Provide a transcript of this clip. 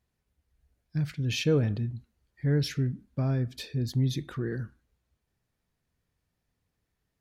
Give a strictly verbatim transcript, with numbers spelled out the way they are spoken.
After the show ended, Harris revived his music career.